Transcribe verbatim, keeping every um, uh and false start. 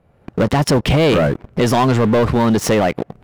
But that's okay. Right. As long as we're both willing to say, like,